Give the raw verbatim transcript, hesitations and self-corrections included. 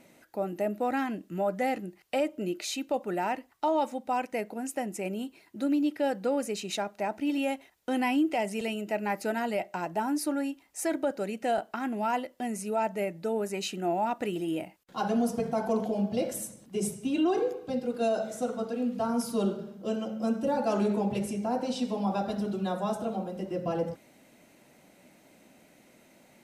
Contemporan, modern, etnic și popular, au avut parte constanțenii duminică douăzeci și șapte aprilie, înaintea Zilei Internaționale a Dansului, sărbătorită anual în ziua de douăzeci și nouă aprilie. Avem un spectacol complex de stiluri, pentru că sărbătorim dansul în întreaga lui complexitate și vom avea pentru dumneavoastră momente de balet.